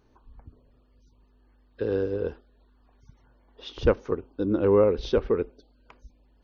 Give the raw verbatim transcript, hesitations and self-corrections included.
الشفر النوار الشفرت